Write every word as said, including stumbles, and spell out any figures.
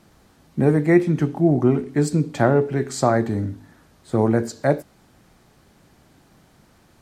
Navigating to Google isn't terribly exciting, so let's add